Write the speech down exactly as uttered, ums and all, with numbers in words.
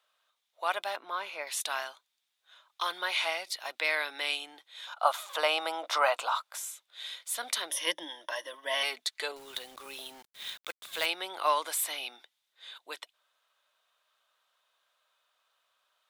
What about my hairstyle? On my head I bear a mane of flaming dreadlocks, sometimes hidden by the red, gold and green, but flaming all the same, with